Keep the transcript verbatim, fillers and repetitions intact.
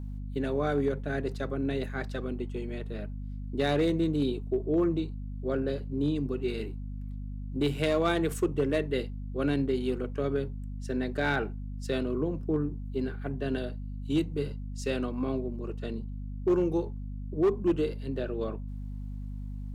ina wawi yottade capannayi ha capanɗe joyi meter. Jarendi ndi ko ulndi walla ni mboɗeeri. Ndi hewani fudde leɗɗe wonande yilottoɓe Sénégal seno lumpul ina addana yiɗɓe seno mangu Mauritanie ɓurgo woɗɗude e nder worko.